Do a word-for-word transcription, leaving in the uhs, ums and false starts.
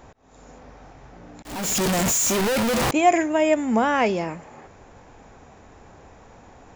афина сегодня первое мая